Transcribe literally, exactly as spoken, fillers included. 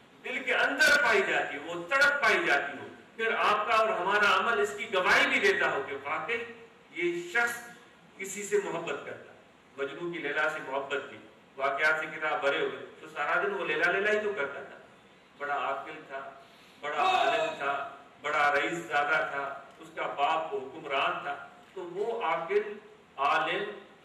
दिल के अंदर पाई जाती हो, वो तड़प पाई जाती हो, फिर आपका और हमारा अमल इसकी गवाही भी देता हो कि वाकई ये शख्स किसी से मोहब्बत करता है। मजनू की लैला से मोहब्बत की वाकयात से किताब भरे हुए, तो सारा दिन वो लैला लैला ही तो करता था। बड़ा आकिल था, बड़ा आलिम था, बड़ा रईस ज़ादा था, उसका बाप हुक्मरान था, तो वो आकिल आलिम